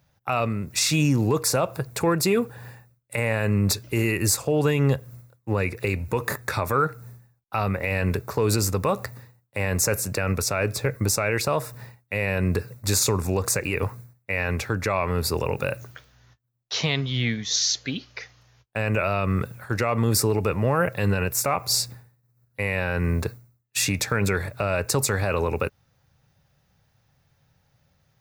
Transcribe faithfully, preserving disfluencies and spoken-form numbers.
Um, she looks up towards you and is holding like a book cover, um, and closes the book and sets it down beside her, beside herself, and just sort of looks at you, and her jaw moves a little bit. Can you speak? And um, her jaw moves a little bit more, and then it stops, and she turns her, uh, tilts her head a little bit.